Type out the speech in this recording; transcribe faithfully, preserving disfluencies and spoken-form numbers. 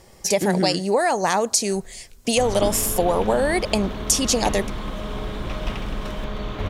different mm-hmm. way. You're allowed to be a little forward and teaching other people.